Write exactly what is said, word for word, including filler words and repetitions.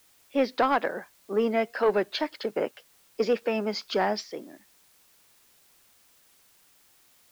His daughter, Lena Kovacevic, is a famous jazz singer.